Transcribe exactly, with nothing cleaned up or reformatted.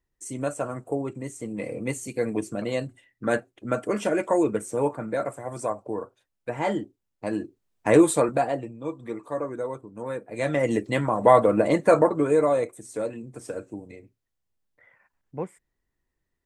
ميسي مثلا قوة ميسي إن ميسي كان جسمانيا ما ما تقولش عليه قوي، بس هو كان بيعرف يحافظ على الكورة. فهل هل هيوصل بقى للنضج الكروي دوت، وإن هو يبقى جامع الاتنين مع بعض؟ ولا أنت برضو إيه رأيك في السؤال اللي أنت سألتوني؟ بص،